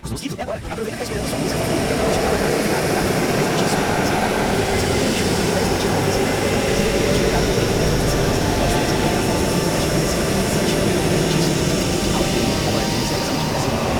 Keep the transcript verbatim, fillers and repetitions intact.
Os mosquitos, é agora. Aproveita que a esperança só música.